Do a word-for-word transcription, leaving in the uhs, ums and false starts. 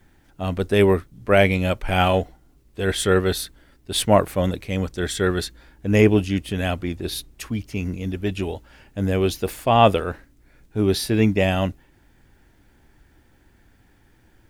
uh, but they were bragging up how their service, the smartphone that came with their service, enabled you to now be this tweeting individual. And there was the father who was sitting down